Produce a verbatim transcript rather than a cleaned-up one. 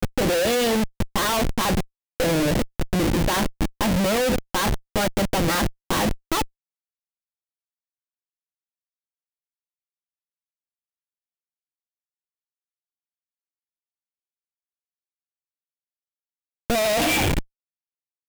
diferente, tal, sabe? Usar as mãos, sabe? Pode tomar, sabe? É.